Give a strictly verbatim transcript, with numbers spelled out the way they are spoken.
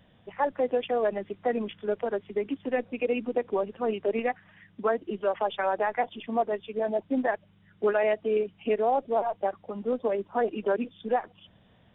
حل پیدا شود و نزدیکترین مشکلات رسیدگی صورت بگیره بوده که واحدهای اداری را باید اضافه شود. اگر شما در جریان هستین در ولایت هرات و در کندوز واحدهای اداری صورت